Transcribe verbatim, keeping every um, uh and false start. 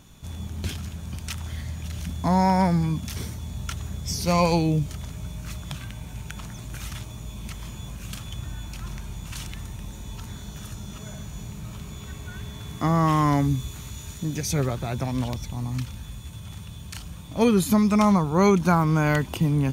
Um, so um, just sorry about that. I don't know what's going on. Oh, there's something on the road down there. Can you